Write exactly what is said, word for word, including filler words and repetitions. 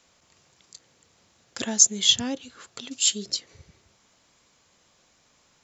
красный шарик включить